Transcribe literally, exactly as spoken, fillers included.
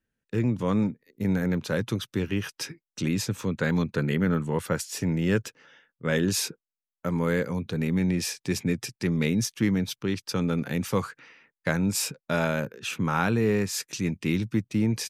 irgendwann in einem Zeitungsbericht gelesen von deinem Unternehmen und war fasziniert, weil es einmal ein Unternehmen ist, das nicht dem Mainstream entspricht, sondern einfach ganz äh, schmales Klientel bedient,